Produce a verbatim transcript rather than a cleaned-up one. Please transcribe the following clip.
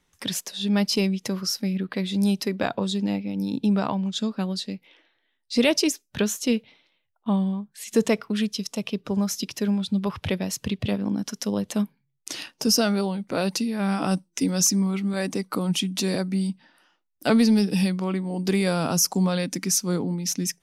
skrz to, že máte aj vy to vo svojich rukách, že nie je to iba o ženách ani iba o mužoch, ale že, že radšej proste o, si to tak užite v takej plnosti, ktorú možno Boh pre vás pripravil na toto leto. To sa mi veľmi páči a, a tým asi môžeme aj tak končiť, že aby, aby sme hej, boli múdri a, a skúmali aj také svoje úmysly,